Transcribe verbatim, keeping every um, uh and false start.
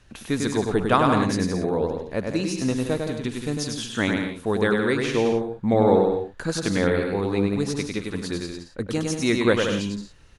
physical predominance in the world, at least an effective defensive strength for their racial, moral, customary, or linguistic differences against the aggressions